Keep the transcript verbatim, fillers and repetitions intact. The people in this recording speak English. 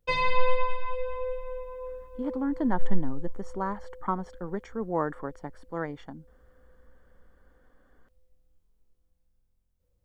He had learned enough to know that this last promised a rich reward for its exploration.